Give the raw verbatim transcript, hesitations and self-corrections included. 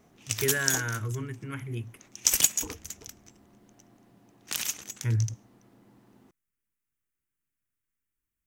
كده اظن اتنين واحد ليك. حلو.